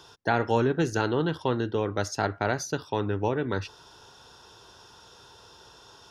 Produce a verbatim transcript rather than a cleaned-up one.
در قالب زنان خانه‌دار و سرپرست خانوار مشهور